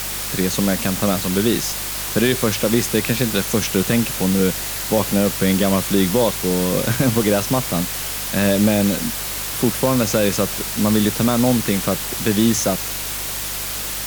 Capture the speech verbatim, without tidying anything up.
tre som jag kan ta med som bevis. För det är det första, visst det är kanske inte det första du tänker på när du vaknar upp i en gammal flygbas på, på gräsmattan. Eh, men fortfarande så är det så att man vill ju ta med någonting för att bevisa att